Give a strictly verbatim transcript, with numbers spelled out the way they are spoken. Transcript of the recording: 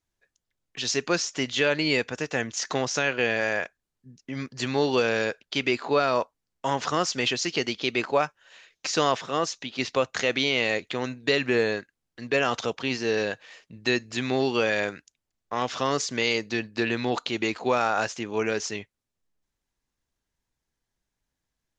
Je sais pas si t'es déjà allé euh, peut-être à un petit concert euh, d'hum- d'humour euh, québécois en en France, mais je sais qu'il y a des Québécois qui sont en France puis qui se portent très bien, euh, qui ont une belle, euh, une belle entreprise euh, de, d'humour euh, en France, mais de, de l'humour québécois à, à ce niveau-là aussi.